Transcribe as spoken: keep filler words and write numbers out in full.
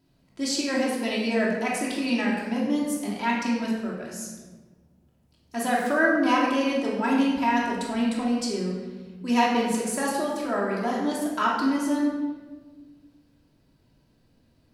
This year has been a year of executing our commitments and acting with purpose. As our firm navigated the winding path of twenty twenty-two, we have been successful through our relentless optimism,